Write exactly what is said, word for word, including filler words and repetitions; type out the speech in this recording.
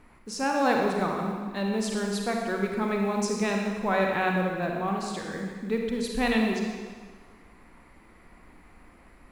The satellite was gone, and Mister Inspector, becoming once again the quiet abbot of that monastery, dipped his pen in his